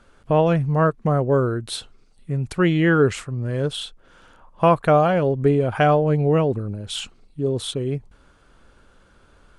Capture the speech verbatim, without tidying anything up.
Polly, mark my words. In three years from this, Hawkeye will be a howling wilderness. You'll see.